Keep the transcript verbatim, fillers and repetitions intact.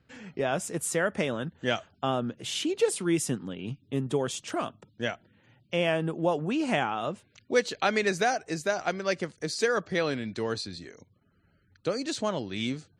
Yes, it's Sarah Palin. Yeah. Um, she just recently endorsed Trump. Yeah. And what we have... Which, I mean, is that... is that? I mean, like, if, if Sarah Palin endorses you, don't you just want to leave?